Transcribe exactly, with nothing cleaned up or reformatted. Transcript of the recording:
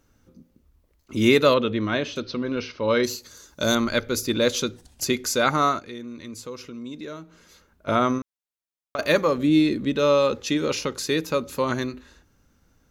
jeder oder die meisten zumindest von euch ähm, etwas die letzten zig Sachen in, in Social Media. Ähm, aber wie, wie der Giva schon gesehen hat vorhin,